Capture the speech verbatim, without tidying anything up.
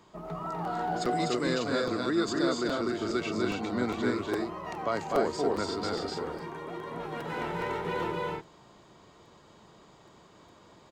So each male had to re-establish his position in the community by force if necessary.